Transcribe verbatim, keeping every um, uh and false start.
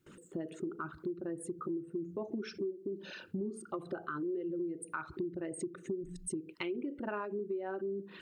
Restzeit von achtunddreißig Komma fünf Wochenstunden, muss auf der Anmeldung jetzt achtunddreißig Komma fünfzig eingetragen werden.